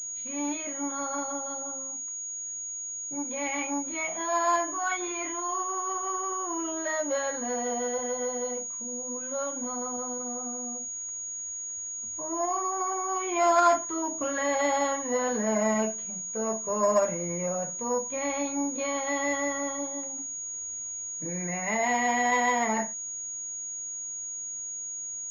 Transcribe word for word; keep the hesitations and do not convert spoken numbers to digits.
Shirno genge agoyiru lebele kulono uya tukle vele keto kore otu genge me